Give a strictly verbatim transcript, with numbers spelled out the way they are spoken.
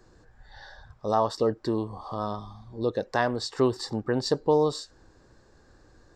Allow us, Lord, to uh, look at timeless truths and principles